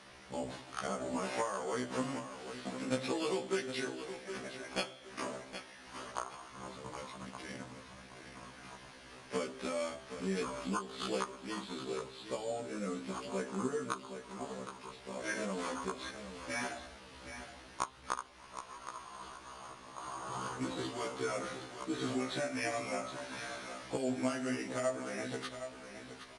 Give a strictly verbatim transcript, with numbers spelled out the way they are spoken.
Oh, God, am I far away from him? That's a little picture. But, uh, he had little slick pieces of stone, and it was just like rivers, like water, just stuff, kind of like this. This is what, uh, this is what's happening on the old migrating copper thing.